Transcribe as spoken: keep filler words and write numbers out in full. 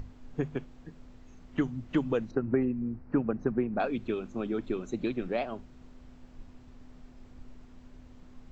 trung trung bình sinh viên trung bình sinh viên bảo yêu trường xong rồi vô trường sẽ chữa trường rác không?